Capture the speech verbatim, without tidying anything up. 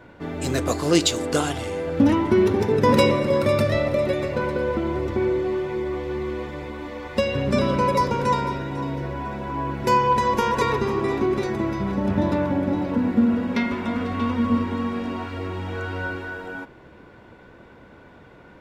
і не покличе вдалі.